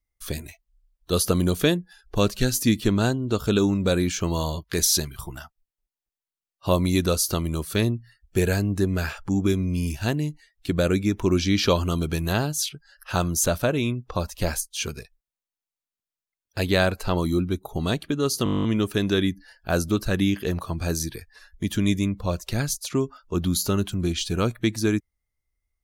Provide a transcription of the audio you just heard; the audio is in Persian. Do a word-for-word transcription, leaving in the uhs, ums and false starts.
فنه. داستامینوفن پادکستیه که من داخل اون برای شما قصه میخونم. حامی داستامینوفن برند محبوب میهنه که برای پروژه شاهنامه به نثر همسفر این پادکست شده. اگر تمایل به کمک به داستامینوفن دارید از دو طریق امکان پذیره. میتونید این پادکست رو با دوستانتون به اشتراک بگذارید